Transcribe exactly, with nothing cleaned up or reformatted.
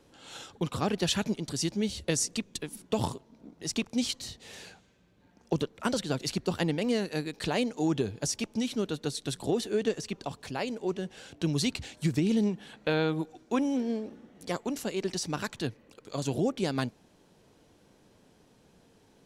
Und gerade der Schatten interessiert mich. Es gibt äh, doch, es gibt nicht, oder anders gesagt, es gibt doch eine Menge äh, Kleinode. Es gibt nicht nur das, das, das Großöde, es gibt auch Kleinode der Musik, Juwelen, äh, un, ja, unveredelte Smaragde, also Rohdiamanten.